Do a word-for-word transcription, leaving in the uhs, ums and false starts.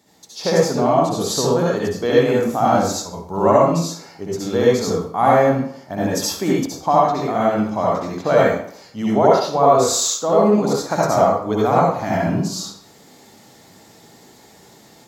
Its chest and arms of silver, its belly and thighs of bronze, its legs of iron, and its feet partly iron, partly clay. You watched while a stone was cut out without hands,